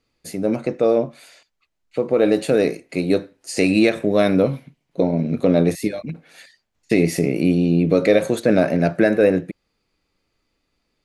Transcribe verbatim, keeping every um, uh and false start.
sino más que todo fue por el hecho de que yo seguía jugando con, con la lesión. Sí, sí, y porque era justo en la, en la planta del pie.